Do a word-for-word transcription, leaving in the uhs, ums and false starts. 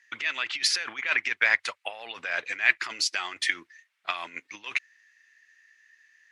again, like you said, we got to get back to all of that. And that comes down to um, look